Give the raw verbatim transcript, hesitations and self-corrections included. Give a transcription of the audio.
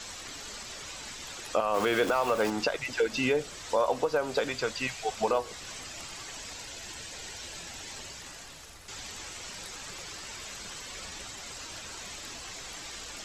Ờ, về Việt Nam là thành Chạy Đi Chờ Chi ấy. Và ông có xem Chạy Đi Chờ Chi một một không?